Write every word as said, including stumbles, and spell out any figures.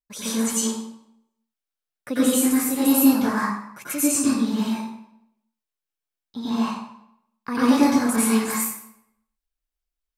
気持ち。クリスマスプレゼントは靴下に入れる。いえ、ありがとうございます。